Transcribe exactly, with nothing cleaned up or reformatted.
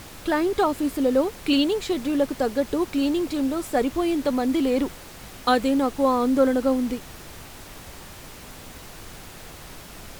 Client ఆఫీసులలో cleaning షెడ్యూళ్లకు తగ్గట్టు cleaning టీంలో సరిపోయేంత మంది లేరు. అదే నాకు ఆందోళనగా ఉంది.